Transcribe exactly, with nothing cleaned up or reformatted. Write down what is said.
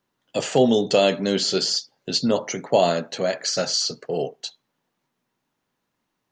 A formal diagnosis is not required to access support.